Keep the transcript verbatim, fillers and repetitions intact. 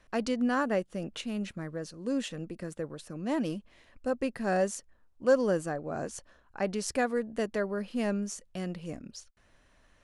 I did not, I think, change my resolution because there were so many, but because, little as I was, I discovered that there were hymns and hymns.